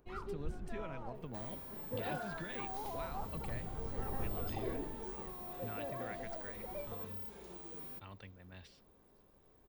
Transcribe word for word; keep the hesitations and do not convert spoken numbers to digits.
to listen to, and I love them all. Yeah. This is great. Wow. Okay. We love to hear it. No, I think the record's great. Um, I don't think they miss.